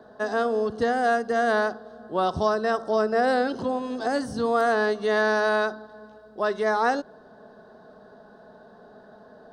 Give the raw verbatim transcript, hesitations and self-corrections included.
أوتادا وخلقناكم أزواجا وجعل